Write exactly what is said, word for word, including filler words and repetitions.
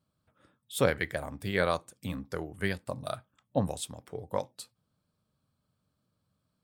så är vi garanterat inte ovetande om vad som har pågått.